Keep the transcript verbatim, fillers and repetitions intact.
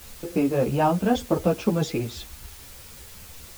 Pedra i altres per tot suma sis.